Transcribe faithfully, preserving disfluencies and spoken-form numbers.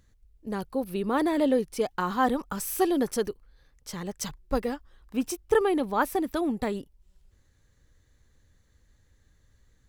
నాకు విమానాలలో ఇచ్చే ఆహారం అస్సలు నచ్చదు. చాలా చప్పగా, విచిత్రమైన వాసనతో ఉంటాయి.